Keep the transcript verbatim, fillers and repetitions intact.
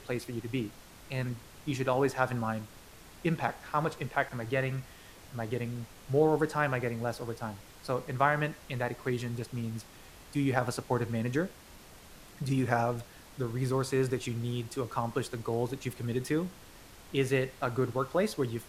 place for you to be. And you should always have in mind impact. How much impact am I getting? Am I getting more over time? Am I getting less over time? So environment in that equation just means, do you have a supportive manager? Do you have the resources that you need to accomplish the goals that you've committed to? Is it a good workplace where you